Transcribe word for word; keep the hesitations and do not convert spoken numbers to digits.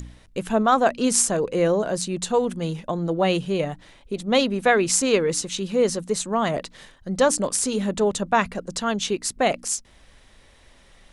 If her mother is so ill, as you told me on the way here, it may be very serious if she hears of this riot, and does not see her daughter back at the time she expects."